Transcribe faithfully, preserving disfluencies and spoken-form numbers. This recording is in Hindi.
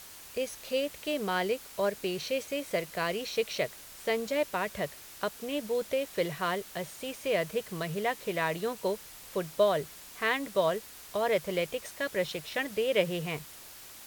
इस खेत के मालिक और पेशे से सरकारी शिक्षक, संजय पाठक, अपने बूते फिलहाल अस्सी से अधिक महिला खिलाड़ियों को फ़ुटबॉल, हैंडबॉल और एथलेटिक्स का प्रशिक्षण दे रहे हैं.